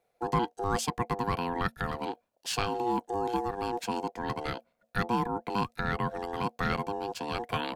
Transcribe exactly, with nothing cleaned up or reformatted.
മുതൽ മോശപ്പെട്ടത് വരെയുള്ള അളവിൽ ശൈലിയെ മൂല്യനിർണ്ണയം ചെയ്തിട്ടുള്ളതിനാൽ അതേ റൂട്ടിലെ ആരോഹണങ്ങളെ താരതമ്യം ചെയ്യാൻ കഴിയും.